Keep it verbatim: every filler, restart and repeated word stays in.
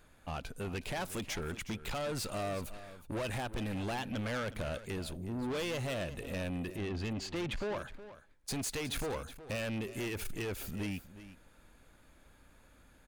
The Catholic Church, because of what happened in Latin America, is way ahead and is in stage four. It's in stage four. And if if the